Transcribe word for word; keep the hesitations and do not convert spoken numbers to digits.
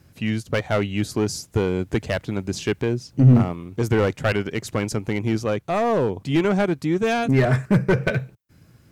confused by how useless the, the captain of this ship is. Mm-hmm. Um, as they're like try to explain something, and he's like, "Oh, do you know how to do that?" Yeah.